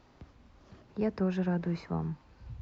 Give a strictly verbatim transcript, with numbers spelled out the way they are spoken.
я тоже радуюсь вам